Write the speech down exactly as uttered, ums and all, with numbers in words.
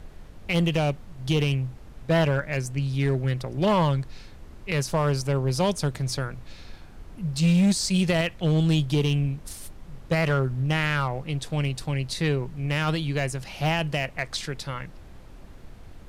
ended up getting better as the year went along as far as their results are concerned. Do you see that only getting f- better now in twenty twenty-two, now that you guys have had that extra time?